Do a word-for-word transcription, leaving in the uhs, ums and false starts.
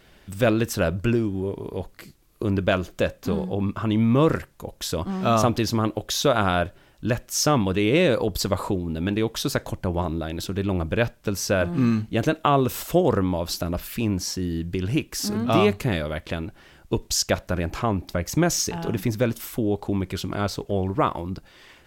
väldigt sådär blue och under bältet mm. och, och han är mörk också. Mm. Ja. Samtidigt som han också är lättsam, och det är observationer, men det är också så här korta one-liners och det är långa berättelser. Mm. Egentligen all form av stand-up finns i Bill Hicks mm. och det ja. kan jag verkligen uppskatta rent hantverksmässigt. Ja. Och det finns väldigt få komiker som är så allround.